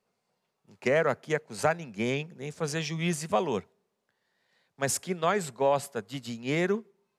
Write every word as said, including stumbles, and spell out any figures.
Não quero aqui acusar ninguém, nem fazer juízo de valor. Mas que nós gosta de dinheiro